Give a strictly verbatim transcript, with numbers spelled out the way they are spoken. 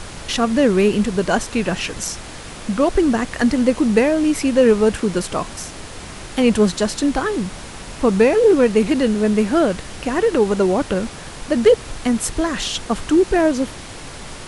shoved their way into the dusty rushes, groping back until they could barely see the river through the stalks. And it was just in time, for barely were they hidden when they heard, carried over the water, the dip and splash of two pairs of